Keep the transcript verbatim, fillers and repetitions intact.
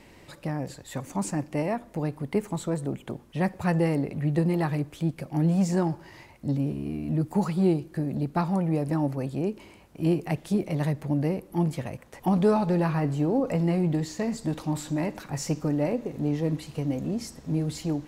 quinze sur France Inter pour écouter Françoise Dolto. Jacques Pradel lui donnait la réplique en lisant les, le courrier que les parents lui avaient envoyé et à qui elle répondait en direct. En dehors de la radio, elle n'a eu de cesse de transmettre à ses collègues, les jeunes psychanalystes, mais aussi aux